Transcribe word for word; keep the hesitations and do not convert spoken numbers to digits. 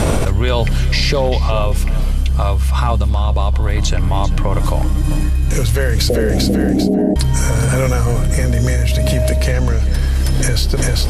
a real show of of how the mob operates and mob protocol. It was very, very, very, very. Uh, I don't know how Andy managed to keep the camera as, as